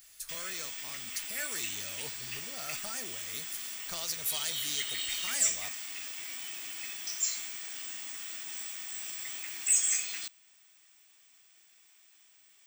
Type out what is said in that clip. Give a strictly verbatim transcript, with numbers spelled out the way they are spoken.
Ontario, Ontario highway, causing a five-vehicle pileup.